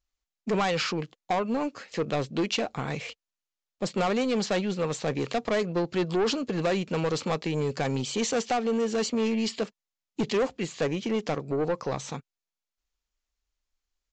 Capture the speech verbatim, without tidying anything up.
Gemeinschuldordnung für das Deutsche Reich. Постановлением Союзного Совета проект был предложен предварительному рассмотрению комиссии, составленной из восьми юристов и трех представителей торгового класса.